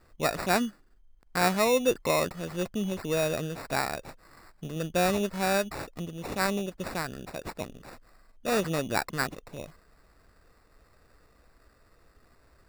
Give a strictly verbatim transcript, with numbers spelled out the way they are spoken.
Yet, son, I hold that God has written his will in the stars, and in the burning of herbs, and in the shining of the sun, and such things. There is no black magic here.